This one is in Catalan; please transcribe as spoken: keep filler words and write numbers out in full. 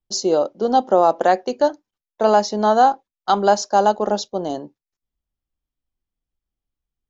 d'una prova pràctica relacionada amb l'escala corresponent.